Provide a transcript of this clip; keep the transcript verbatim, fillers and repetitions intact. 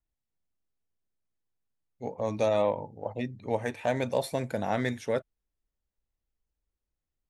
و- ده وحيد وحيد حامد اصلا كان عامل شويه.